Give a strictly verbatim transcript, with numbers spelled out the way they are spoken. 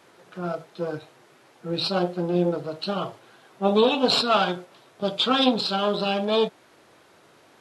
uh, to recite the name of the town. On the other side, the train sounds I made